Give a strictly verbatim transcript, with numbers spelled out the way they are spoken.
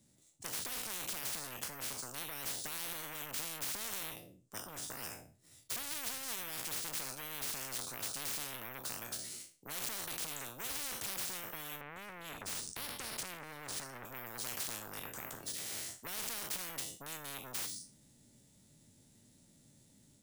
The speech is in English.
Despite the attachment of Torah to Levi's five oh one dream clothing, that was fine. Two years earlier, after stints as various stars across D C and Marvel Comics, Liefeld became the regular penciler on New Mutants. At that time, the longest time of Marvel's X-Men and later properties. Liefeld turned New Mutants